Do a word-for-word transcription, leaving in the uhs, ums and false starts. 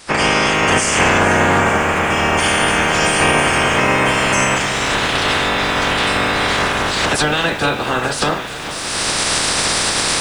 Is there an anecdote behind this one?